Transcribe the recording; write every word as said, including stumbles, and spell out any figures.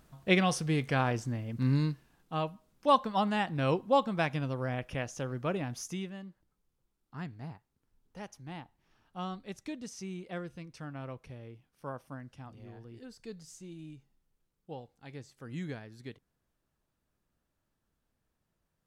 It can also be a guy's name. Mm-hmm. Uh, welcome, on that note, welcome back into the Radcast, everybody. I'm Steven. I'm Matt. That's Matt. Um, it's good to see everything turn out okay for our friend Count yeah, Yuli. It was good to see, well, I guess for you guys, it was good.